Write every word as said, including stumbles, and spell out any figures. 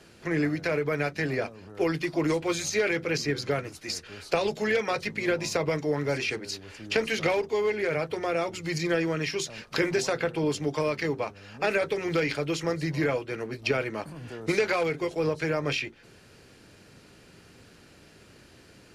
ქმნილი ვითარება ნათელია. პოლიტიკური ოპოზიცია რეპრესიებს განიცდის. დალუქულია მათი პირადი საბანკო ანგარიშებიც. ჩემთვის გაურკვეველია, რატომ არ აქვს ბიძინა ივანიშვილს დღემდე საქართველოს მოქალაქეობა, ან რატომ უნდა იხადოს მან დიდი რაოდენობით ჯარიმა. მინდა გავერკვე ყველაფერი ამაში.